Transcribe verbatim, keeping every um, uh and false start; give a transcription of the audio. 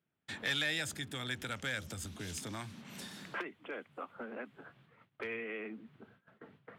E lei ha scritto una lettera aperta su questo, no? Sì, certo. Eh,